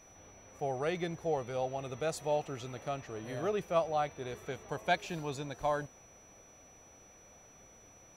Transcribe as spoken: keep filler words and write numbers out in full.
for Reagan Corville, one of the best vaulters in the country. Yeah. You really felt like that if, if perfection was in the card,